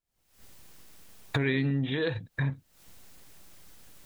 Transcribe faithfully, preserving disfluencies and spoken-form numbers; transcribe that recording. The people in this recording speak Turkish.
Cringe.